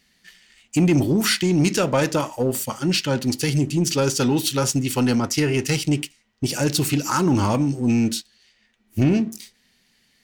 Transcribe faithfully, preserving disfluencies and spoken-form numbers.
in dem Ruf stehen, Mitarbeiter auf Veranstaltungstechnikdienstleister loszulassen, die von der Materie Technik nicht allzu viel Ahnung haben und hm,